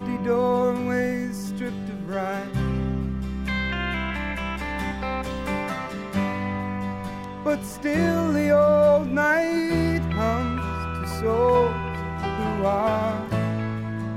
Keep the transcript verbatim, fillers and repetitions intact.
empty doorways stripped of rhyme. But still the old night hums to souls who are